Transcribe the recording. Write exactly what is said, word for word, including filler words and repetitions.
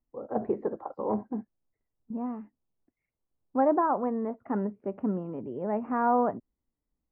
a piece of the puzzle. Yeah. What about when this comes to community? Like, how